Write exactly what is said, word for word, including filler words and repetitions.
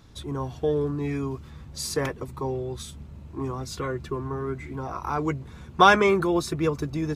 You know, a whole new set of goals, you know, have started to emerge. You know, I would, my main goal is to be able to do this